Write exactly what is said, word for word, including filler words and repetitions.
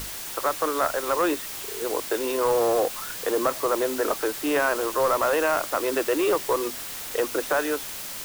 rato en la, en la provincia. Hemos tenido, en el marco también de la ofensiva, en el robo de la madera, también detenidos con empresarios